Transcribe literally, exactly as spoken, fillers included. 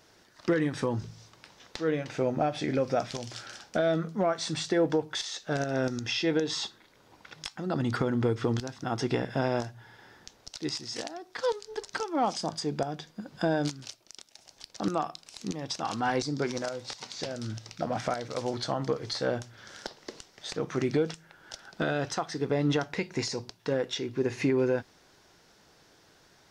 Brilliant film. Brilliant film. Absolutely love that film. Um, right, some steel books. Um, Shivers. I haven't got many Cronenberg films left now to get. Uh, this is uh, the cover art's not too bad. Um, I'm not. You know, it's not amazing, but you know, it's, it's um, not my favourite of all time, but it's uh, still pretty good. Uh, Toxic Avenger. I picked this up dirt cheap with a few other